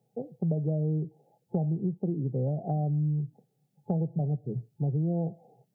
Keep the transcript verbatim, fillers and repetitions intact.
sebagai suami istri gitu ya, um, solid banget sih. Maksudnya